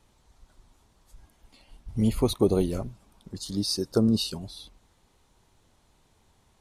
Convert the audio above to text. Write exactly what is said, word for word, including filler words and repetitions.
Myphos Quadrilla utilise cette omniscience.